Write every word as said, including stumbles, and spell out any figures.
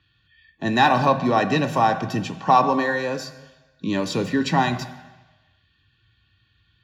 And that'll help you identify potential problem areas. You know, so if you're trying to